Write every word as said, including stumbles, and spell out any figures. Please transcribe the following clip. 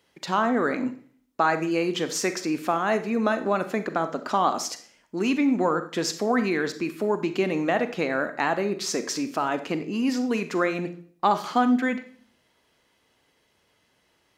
Retiring by the age of sixty-five, you might want to think about the cost. Leaving work just four years before beginning Medicare at age sixty-five can easily drain a hundred